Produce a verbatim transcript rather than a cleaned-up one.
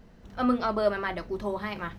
เออมึงเอาเบอร์มันมาเดี๋ยวกูโทรให้มา